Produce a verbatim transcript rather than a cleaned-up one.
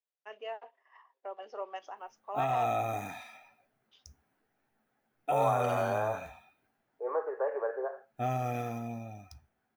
dia romance-romance anak sekolah. Ah. Oh, uh. Ini mah ceritanya gimana sih, Kak? Ah.